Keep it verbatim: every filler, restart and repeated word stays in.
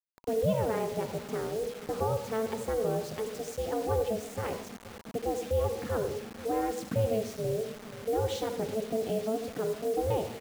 When he arrived at the town, the whole town assembled as to see a wondrous sight, because he had come, whereas previously no shepherd had been able to come from the lake.